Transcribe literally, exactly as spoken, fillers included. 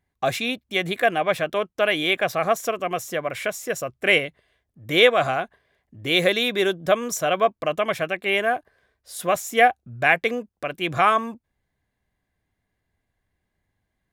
अशीत्यधिकनवशतोत्तरएकसहस्रतमस्य वर्षस्य सत्रे देवः देहलीविरुद्धं सर्वप्रथमशतकेन स्वस्य ब्याटिङ्ग् प्रतिभां